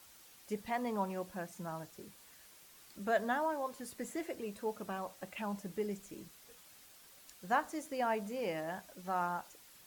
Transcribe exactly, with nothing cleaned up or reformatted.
depending on your personality. But now I want to specifically talk about accountability. That is the idea that